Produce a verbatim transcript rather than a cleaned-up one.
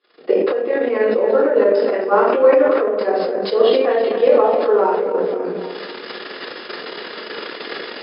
They put their hands over her lips and laughed away her protest until she had to give up for laughing with them.